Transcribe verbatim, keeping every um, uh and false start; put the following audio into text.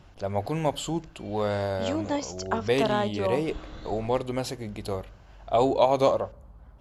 لما اكون مبسوط و... You nice after وبالي radio. رايق وبرضه ماسك الجيتار، او اقعد اقرا